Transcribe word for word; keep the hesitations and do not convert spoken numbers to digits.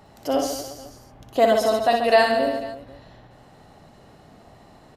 estos que no son tan grandes.